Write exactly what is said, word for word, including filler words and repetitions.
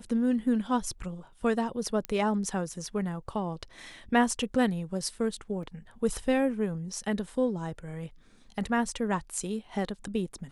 of the Moonhoon Hospital, for that was what the almshouses were now called, Master Glennie was first warden, with fair rooms and a full library, and Master Ratsey, head of the bedesmen.